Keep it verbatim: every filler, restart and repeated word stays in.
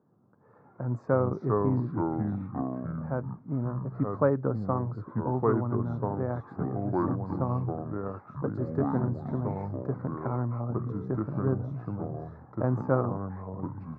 And so, and so if, you, if you had, you know, if you played those songs over one another, they actually are the same song, but just different instruments, different counter melodies, different rhythms. And so,